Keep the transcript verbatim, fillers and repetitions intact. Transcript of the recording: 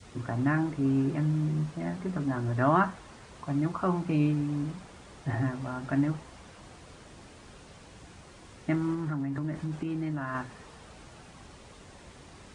đủ khả năng thì em sẽ tiếp tục làm ở đó, còn nếu không thì à, và còn nếu em học ngành công nghệ thông tin nên là